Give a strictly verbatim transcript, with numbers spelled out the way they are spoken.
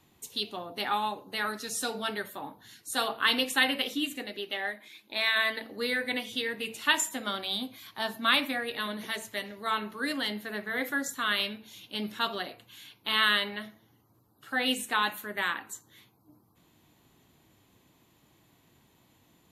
people. They all, they are just so wonderful. So I'm excited that he's going to be there, and we're going to hear the testimony of my very own husband, Ron Brulin, for the very first time in public. And praise God for that.